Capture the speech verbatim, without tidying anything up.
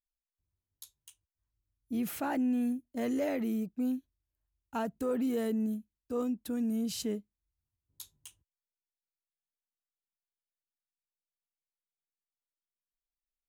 ifá ní ẹlẹ́rìí ìpín àtórí ẹni tó ń tún ní í ṣe